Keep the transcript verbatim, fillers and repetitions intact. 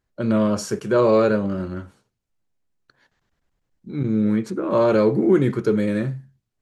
Nossa, que da hora, mano. Muito da hora. Algo único também, né?